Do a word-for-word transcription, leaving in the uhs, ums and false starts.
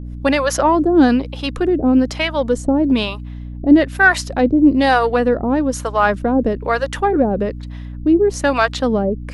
When it was all done, he put it on the table beside me, and at first I didn't know whether I was the live rabbit or the toy rabbit. We were so much alike.